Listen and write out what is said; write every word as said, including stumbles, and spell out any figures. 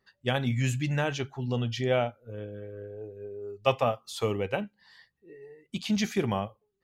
yani yüz binlerce kullanıcıya e, data serve eden e, ikinci firma.